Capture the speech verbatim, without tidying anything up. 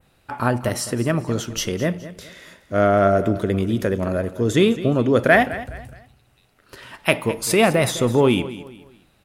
al test, vediamo cosa succede. Uh, dunque le mie dita devono andare così, uno, due, tre. Ecco, se adesso voi